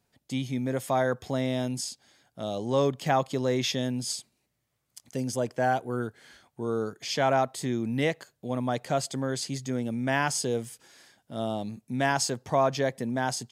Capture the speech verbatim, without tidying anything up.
dehumidifier plans, uh, load calculations, things like that. We're, we're shout out to Nick, one of my customers. He's doing a massive, um, massive project in Massachusetts.